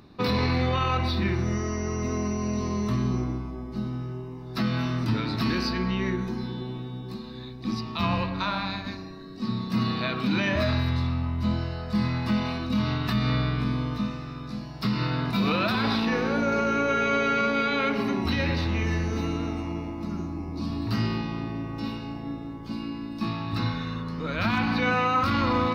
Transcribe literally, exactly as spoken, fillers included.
want you, 'cause missing you is all I have left. Well, I should forget you, but I don't.